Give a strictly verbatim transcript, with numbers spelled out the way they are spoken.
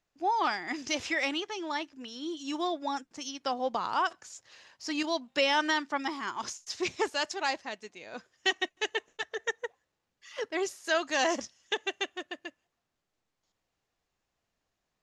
warned. If you're anything like me, you will want to eat the whole box. So you will ban them from the house because that's what I've had to do. They're so good.